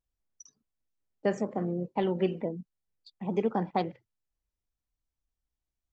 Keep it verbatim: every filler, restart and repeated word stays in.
مسلسل كان حلو جدا. تحضيره كان حلو.